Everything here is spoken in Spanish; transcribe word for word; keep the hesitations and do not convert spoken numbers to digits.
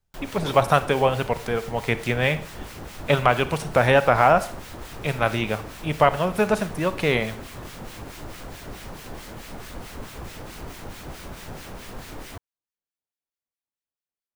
Y pues es bastante bueno ese portero, como que tiene el mayor porcentaje de atajadas en la liga. Y para mí no tendrá sentido que